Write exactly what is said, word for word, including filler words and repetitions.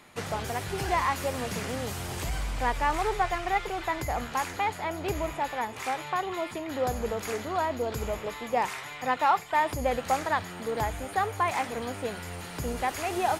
dikontrak hingga akhir musim ini. Raka merupakan rekrutan keempat P S M di bursa transfer paruh musim dua ribu dua puluh dua dua ribu dua puluh tiga. Raka Okta sudah dikontrak durasi sampai akhir musim. Singkat media